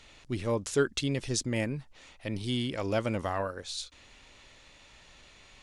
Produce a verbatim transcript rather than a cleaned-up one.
We held thirteen of his men, and he eleven of ours.